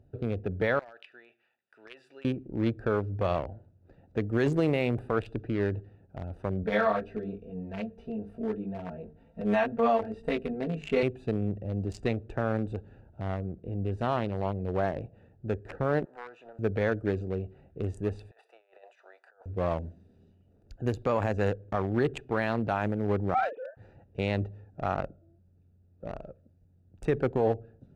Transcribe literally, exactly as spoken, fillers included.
looking at the Bear Archery Grizzly Recurve Bow. The Grizzly name first appeared uh, from Bear Archery in nineteen forty-nine, and that bow has taken many shapes and, and distinct turns um, in design along the way. The current version of the Bear Grizzly is this fifty-eight inch recurve bow. This bow has a, a rich brown diamond wood riser and uh, uh, typical